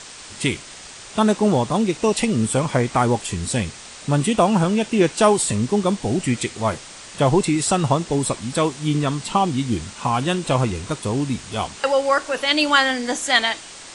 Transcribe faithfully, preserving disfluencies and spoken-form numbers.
字，但係共和黨亦都稱唔上係大獲全勝。民主黨響一啲嘅州成功咁保住席位，就好似新罕布什爾州現任參議員夏恩就係贏得咗連任。I will work with anyone in the Senate